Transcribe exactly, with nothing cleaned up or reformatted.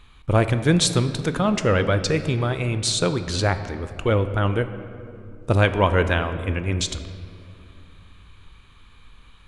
But I convinced them to the contrary by taking my aim so exactly with a twelve-pounder that I brought her down in an instant.